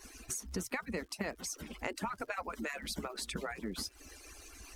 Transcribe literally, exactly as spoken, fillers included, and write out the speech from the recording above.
Discover their tips and talk about what matters most to writers.